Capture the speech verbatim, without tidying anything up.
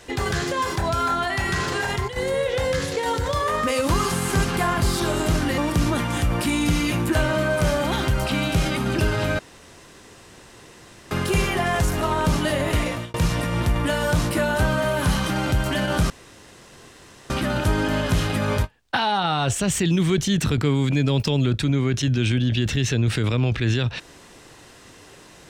Ça, c'est le nouveau titre que vous venez d'entendre, le tout nouveau titre de Julie Pietri. Ça nous fait vraiment plaisir.